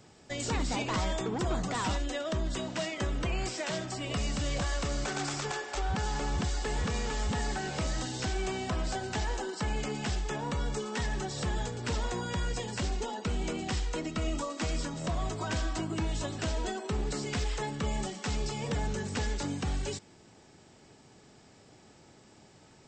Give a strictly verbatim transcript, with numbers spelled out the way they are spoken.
下载版无广告。